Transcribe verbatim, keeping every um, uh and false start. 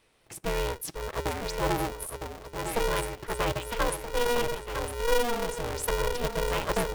experience from others, whether it's someone providing house cleaning, house cleans, or someone taking my